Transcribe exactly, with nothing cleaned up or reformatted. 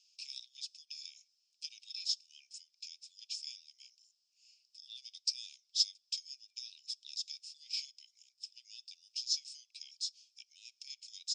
calories per day. Get at least one food kit for each family member. For a limited time, save two hundred dollars plus get free shipping on three-month emergency food kits at my patriots